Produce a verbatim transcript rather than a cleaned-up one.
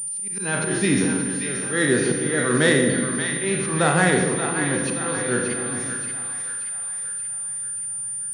Season after season, the greatest we ever made, made from the highest materials.